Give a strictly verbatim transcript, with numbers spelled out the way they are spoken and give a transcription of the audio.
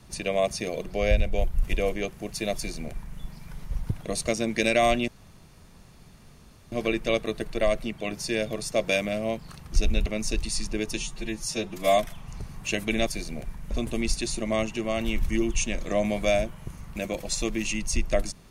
domácího odboje nebo ideoví odpůrci nacismu. Rozkazem generálního velitele protektorátní policie Horsta Böhmeho ze dne dvence tisíc devět set čtyřicet dva však byli nacismu. Na tomto místě shromážďování výlučně Rómové nebo osoby žijící